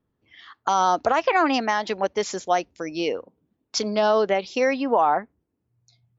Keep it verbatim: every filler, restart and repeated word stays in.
Uh, but I can only imagine what this is like for you, to know that here you are,